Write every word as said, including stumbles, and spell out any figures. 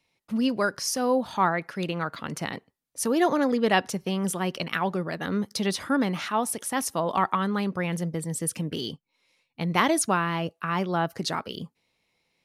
We work so hard creating our content, so we don't want to leave it up to things like an algorithm to determine how successful our online brands and businesses can be. And that is why I love Kajabi.